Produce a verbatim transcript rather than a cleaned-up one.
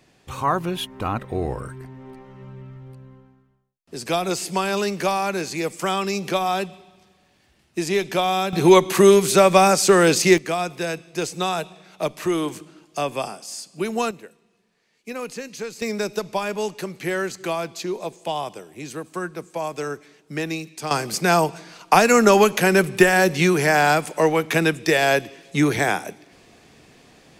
harvest dot org. Is God a smiling God? Is he a frowning God? Is he a God who approves of us, or is he a God that does not approve of us? We wonder. You know, it's interesting that the Bible compares God to a father. He's referred to father many times. Now, I don't know what kind of dad you have or what kind of dad you had.